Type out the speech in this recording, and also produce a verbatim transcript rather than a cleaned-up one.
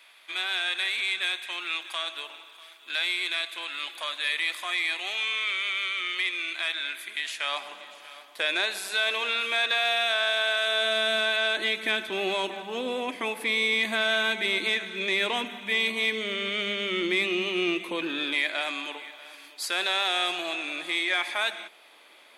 ما ليلة القدر ليلة القدر خير من ألف شهر تنزل الملائكة والروح فيها بإذن ربهم من كل أمر سلام هي حتى